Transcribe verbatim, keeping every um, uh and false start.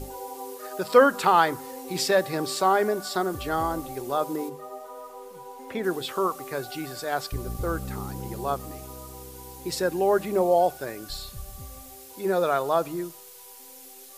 The third time he said to him, Simon, son of John, do you love me? Peter was hurt because Jesus asked him the third time, do you love me? He said, Lord, you know all things. You know that I love you.